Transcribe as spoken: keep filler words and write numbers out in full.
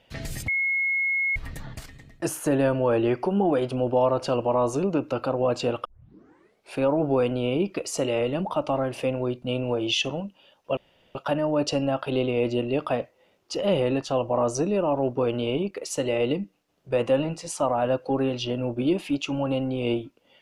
السلام عليكم. موعد مباراة البرازيل ضد كرواتيا في ربع نهائي كأس العالم قطر ألفين واثنين وعشرين، والقنوات الناقلة لهذا اللقاء. تأهلت البرازيل إلى ربع نهائي كأس العالم بعد الانتصار على كوريا الجنوبية في ثمن النهائي،